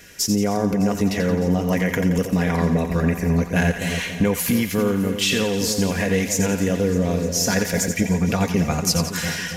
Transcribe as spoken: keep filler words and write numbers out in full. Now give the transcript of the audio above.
It's in the arm, but nothing terrible. Not like I couldn't lift my arm up or anything like that. No fever, no chills, no headaches, none of the other uh, side effects that people have been talking about. So